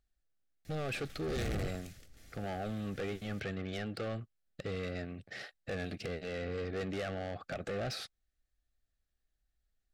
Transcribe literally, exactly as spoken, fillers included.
No, yo tuve como un pequeño emprendimiento eh, en el que vendíamos carteras.